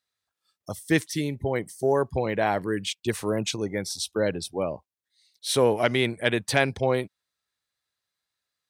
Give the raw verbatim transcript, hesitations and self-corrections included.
a fifteen point four point average differential against the spread as well. So, I mean, at a ten point